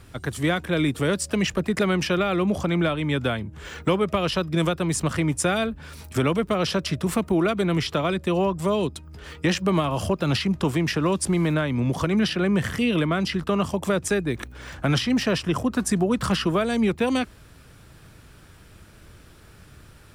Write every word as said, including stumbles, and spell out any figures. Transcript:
הכתבייה הכללית והיועצת המשפטית לממשלה לא מוכנים להרים ידיים. לא בפרשת גנבת המסמכים מצה"ל, ולא בפרשת שיתוף הפעולה בין המשטרה לטרור הגבעות. יש במערכות אנשים טובים שלא עוצמים עיניים ומוכנים לשלם מחיר למען שלטון החוק והצדק. אנשים שהשליחות הציבורית חשובה להם יותר מה...